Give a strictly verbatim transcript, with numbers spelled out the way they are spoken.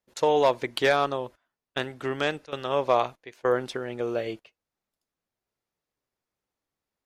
atoll of Viggiano and Grumento Nova before entering a lake.